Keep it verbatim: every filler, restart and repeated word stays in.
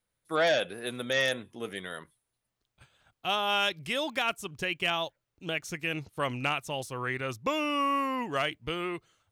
spread in the man living room? Uh, Gil got some takeout Mexican from Not Salsaritas. Boo! Right? Boo.